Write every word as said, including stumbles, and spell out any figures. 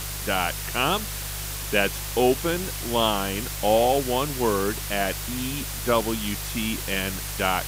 dot com. That's open line, all one word, at E W T N dot